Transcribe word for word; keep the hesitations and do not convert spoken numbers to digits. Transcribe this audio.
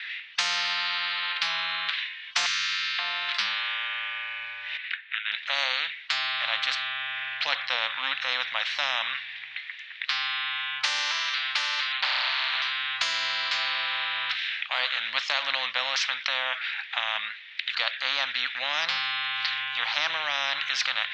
And then A, and I just pluck the root A with my thumb. Alright, and with that little embellishment there, um, you've got A and beat one. Your hammer-on is going to